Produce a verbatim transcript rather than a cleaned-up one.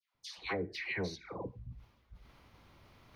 Right Cancel.